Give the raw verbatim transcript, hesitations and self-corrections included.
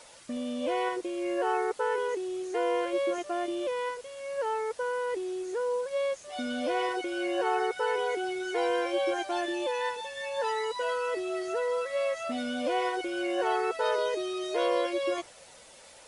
Me and you are buddies, and my buddy and you are buddies. Oh yes, me and you are buddies, and my buddy and you are buddies. Oh yes, me and you are buddies, and my